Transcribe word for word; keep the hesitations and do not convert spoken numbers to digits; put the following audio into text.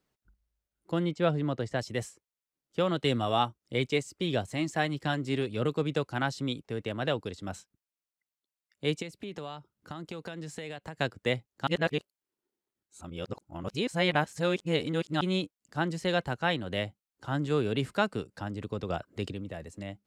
こんにちは、藤本久志です。今日のテーマは エイチエスピー が繊細に感じる喜びと悲しみというテーマでお送りします。エイチエスピー とは環境感受性が高くて実際らそういうに感受性が高いので感情をより深く感じることができるみたいですね。